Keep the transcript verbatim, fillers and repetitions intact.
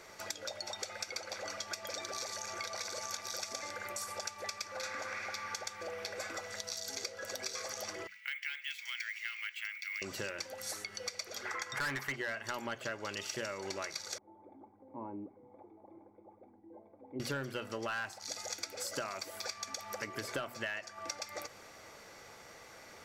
To trying to figure out how much I want to show, like on in terms of the last stuff, like the stuff that